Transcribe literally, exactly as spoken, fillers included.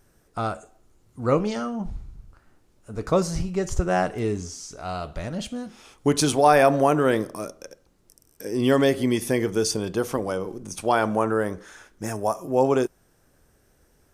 Uh, Romeo, the closest he gets to that is uh, banishment. Which is why I'm wondering, uh, and you're making me think of this in a different way, but that's why I'm wondering, man, what, what would it